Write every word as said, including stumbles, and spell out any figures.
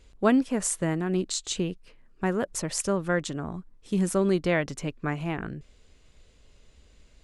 One kiss, then, on each cheek. My lips are still virginal. He has only dared to take my hand.